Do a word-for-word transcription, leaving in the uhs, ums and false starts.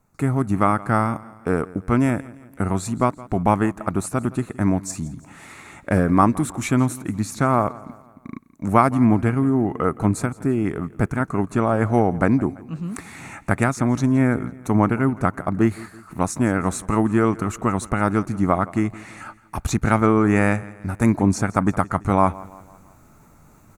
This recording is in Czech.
Kého diváka e, úplně rozhýbat, pobavit a dostat do těch emocí. E, mám tu zkušenost, i když třeba uvádím, moderuju koncerty Petra Kroutila a jeho bandu, mm-hmm. tak já samozřejmě to moderuju tak, abych vlastně rozproudil, trošku rozparádil ty diváky a připravil je na ten koncert, aby ta kapela